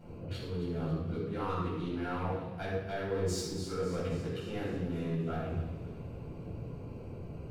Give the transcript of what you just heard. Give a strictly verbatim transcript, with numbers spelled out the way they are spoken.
actually, um, the, beyond the email, I, I always sort of like if it can't be made by